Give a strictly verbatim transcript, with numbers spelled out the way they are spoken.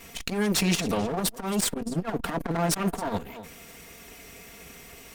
Guarantees you the lowest price with no compromise on quality.